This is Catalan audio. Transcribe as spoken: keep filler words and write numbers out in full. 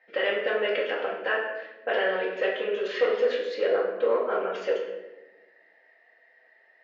Tractarem també aquest apartat per analitzar quins ocells associa l'autor amb els seus